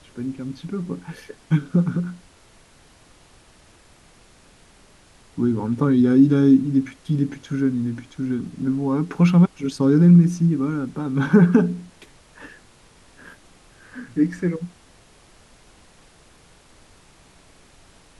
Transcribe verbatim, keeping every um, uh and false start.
Je panique un petit peu, quoi. Oui, en même temps, il, a, il, a, il, est plus, il est plus tout jeune, il est plus tout jeune. Mais bon, hein, prochain match, je sors Lionel Messi, voilà, bam. Excellent.